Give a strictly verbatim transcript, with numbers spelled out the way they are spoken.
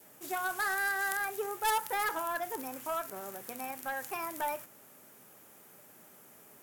Your mind, you broke their heart as a many-port road, but you never can break